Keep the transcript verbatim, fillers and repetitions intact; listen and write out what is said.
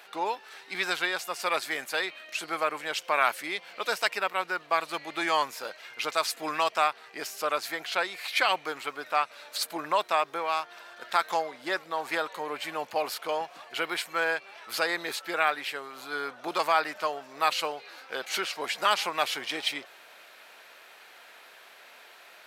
I widzę, że jest nas coraz więcej, przybywa również parafii. No to jest takie naprawdę bardzo budujące, że ta wspólnota jest coraz większa i chciałbym, żeby ta wspólnota była taką jedną wielką rodziną polską, żebyśmy wzajemnie wspierali się, budowali tą naszą przyszłość, naszą, naszych dzieci.